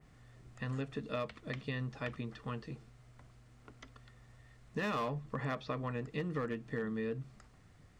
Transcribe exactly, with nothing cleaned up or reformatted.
and lift it up, again typing twenty. Now perhaps I want an inverted pyramid,